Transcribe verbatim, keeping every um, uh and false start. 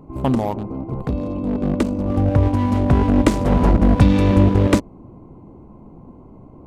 von morgen.